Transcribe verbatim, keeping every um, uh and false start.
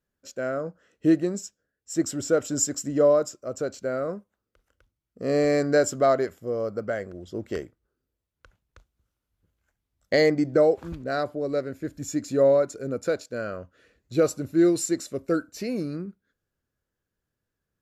touchdown. Higgins, six receptions, sixty yards, a touchdown. And that's about it for the Bengals. Okay. Andy Dalton, nine for eleven, fifty-six yards and a touchdown. Justin Fields, six for thirteen.